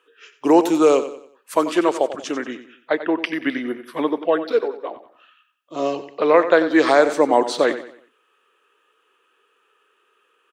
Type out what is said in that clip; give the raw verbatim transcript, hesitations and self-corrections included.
Growth is a function of opportunity. I totally believe in it. It's one of the points I wrote down. Uh, a lot of times we hire from outside.